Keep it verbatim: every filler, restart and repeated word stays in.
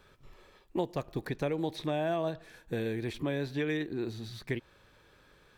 No tak tu kytaru moc ne, ale když jsme jezdili s